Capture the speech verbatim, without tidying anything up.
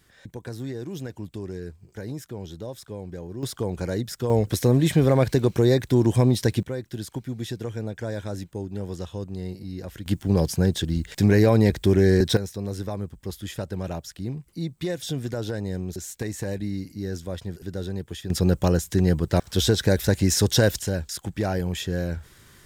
Pokazuje różne kultury, ukraińską, żydowską, białoruską, karaibską. Postanowiliśmy w ramach tego projektu uruchomić taki projekt, który skupiłby się trochę na krajach Azji Południowo-Zachodniej i Afryki Północnej, czyli w tym rejonie, który często nazywamy po prostu światem arabskim. I pierwszym wydarzeniem z tej serii jest właśnie wydarzenie poświęcone Palestynie, bo tam troszeczkę jak w takiej soczewce skupiają się